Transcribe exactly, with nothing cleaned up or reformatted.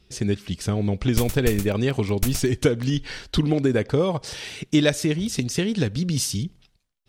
C'est Netflix, hein. On en plaisantait l'année dernière, aujourd'hui c'est établi, tout le monde est d'accord. Et la série, c'est une série de la B B C